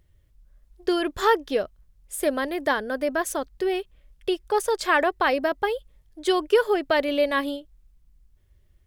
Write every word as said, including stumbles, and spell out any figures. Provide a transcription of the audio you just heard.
ଦୁର୍ଭାଗ୍ୟ, ସେମାନେ ଦାନ ଦେବା ସତ୍ତ୍ୱେ ଟିକସ ଛାଡ଼ ପାଇବା ପାଇଁ ଯୋଗ୍ୟ ହୋଇପାରିଲେ ନାହିଁ।